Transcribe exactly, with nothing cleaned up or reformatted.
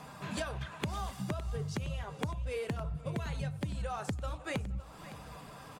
Yo, pump up the jam, pump it up while your feet are stumping.